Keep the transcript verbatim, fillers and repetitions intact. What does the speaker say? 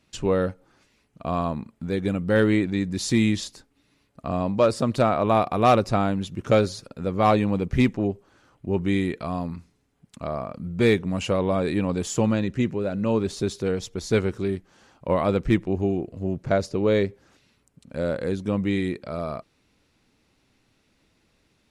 where um, they're going to bury the deceased. Um, but sometimes, a lot, a lot of times, because the volume of the people will be um, uh, big, mashallah. You know, there's so many people that know this sister specifically, or other people who, who passed away. Uh, it's going to be uh,